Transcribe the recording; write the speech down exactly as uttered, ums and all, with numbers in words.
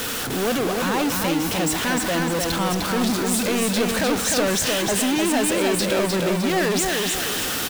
What do I think has happened with Tom Cruise's age of co-stars as he has aged over the years?